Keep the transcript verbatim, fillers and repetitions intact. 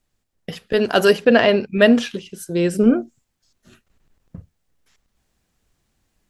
Ich bin, also ich bin ein menschliches Wesen.